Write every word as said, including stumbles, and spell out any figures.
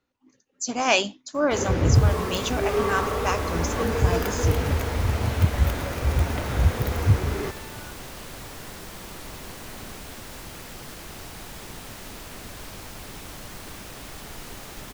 Today, tourism is one of the major economic factors inside the city.